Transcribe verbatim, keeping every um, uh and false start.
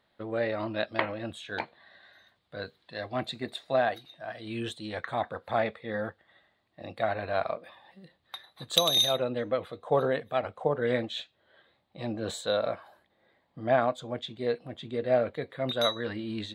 away on that metal insert. But uh, once it gets flat, I use the uh, copper pipe here and got it out. It's only held on there about a quarter, about a quarter inch in this uh, mount. So once you get once you get out, it comes out really easy.